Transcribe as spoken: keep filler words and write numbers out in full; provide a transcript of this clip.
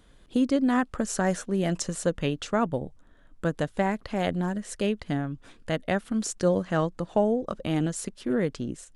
He did not precisely anticipate trouble, but the fact had not escaped him that Ephraim still held the whole of Anna's securities.